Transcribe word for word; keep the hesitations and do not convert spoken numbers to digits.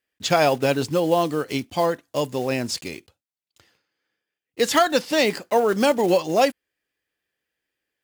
child that is no longer a part of the landscape. It's hard to think or remember what life